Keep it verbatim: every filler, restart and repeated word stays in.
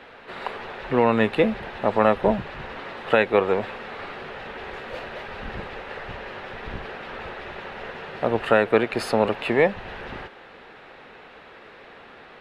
लुण नहीं आपण को फ्राए करदे आपको फ्राए कर किस समय रखिए।